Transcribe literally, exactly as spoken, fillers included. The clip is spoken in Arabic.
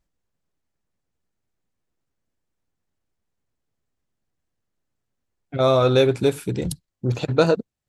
اه اللي هي بتلف دي، بتحبها دي؟